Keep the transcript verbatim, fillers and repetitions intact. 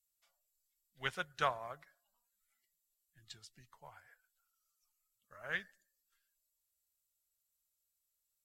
with a dog and just be quiet, right?